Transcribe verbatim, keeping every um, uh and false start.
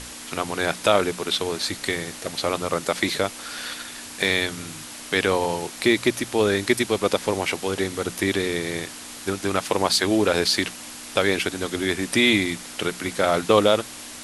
es una moneda estable, por eso vos decís que estamos hablando de renta fija. Em, pero, ¿qué, qué tipo de, ¿en qué tipo de plataforma yo podría invertir eh, de, de una forma segura? Es decir, está bien, yo entiendo que el U S D T replica al dólar,